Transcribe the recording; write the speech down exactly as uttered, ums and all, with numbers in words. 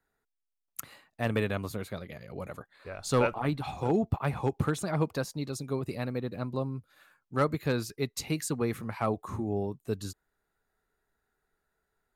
Animated emblems are kind of like, yeah, yeah, whatever. Yeah. So that... I hope, I hope personally, I hope Destiny doesn't go with the animated emblem route, because it takes away from how cool the design